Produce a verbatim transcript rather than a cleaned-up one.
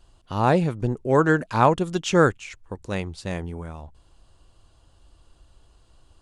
"I have been ordered out of the church," proclaimed Samuel.